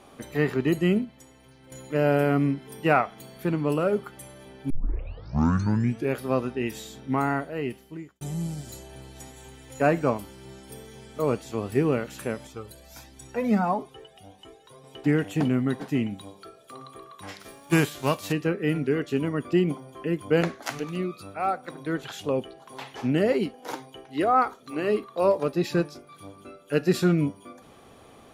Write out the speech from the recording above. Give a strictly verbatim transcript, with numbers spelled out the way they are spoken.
Dan kregen we dit ding. Um, ja, ik vind hem wel leuk. Ik weet nog niet echt wat het is. Maar hé, hey, het vliegt. Kijk dan. Oh, het is wel heel erg scherp zo. Anyhow. Deurtje nummer tien. Dus, wat zit er in deurtje nummer tien? Ik ben benieuwd. Ah, ik heb het deurtje gesloopt. Nee. Ja, nee. Oh, wat is het? Het is een